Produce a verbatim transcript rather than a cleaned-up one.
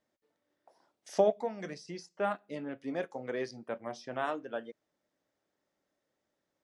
Fou congressista en el primer Congrés Internacional de la Llengua.